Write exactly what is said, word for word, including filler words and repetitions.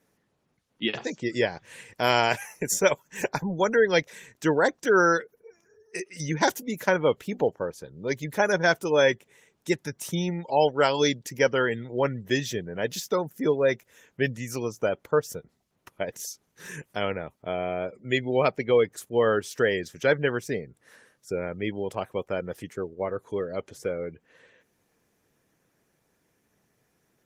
Yes. I think, yeah. Uh, so I'm wondering, like, director, you have to be kind of a people person. Like, you kind of have to, like, get the team all rallied together in one vision. And I just don't feel like Vin Diesel is that person. But I don't know. Uh, maybe we'll have to go explore Strays, which I've never seen. So uh, maybe we'll talk about that in a future water cooler episode.